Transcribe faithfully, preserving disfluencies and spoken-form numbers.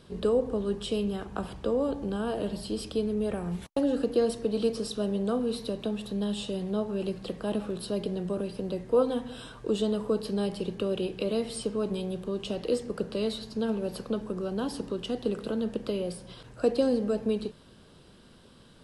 до получения авто на российские номера. Также хотелось поделиться с вами новостью о том, что наши новые электрокары Volkswagen Bora и Hyundai Kona уже находятся на территории эр эф. Сегодня они получают эс бэ ка тэ эс, устанавливается кнопка ГЛОНАСС и получают электронный пэ тэ эс. Хотелось бы отметить